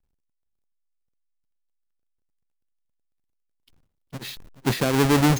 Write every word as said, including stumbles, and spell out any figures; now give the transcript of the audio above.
Dış, dışarıda dediğin